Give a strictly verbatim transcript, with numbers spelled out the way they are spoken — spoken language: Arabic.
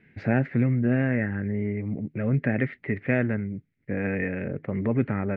ساعات في اليوم ده يعني م- لو انت عرفت فعلا آه، تنضبط على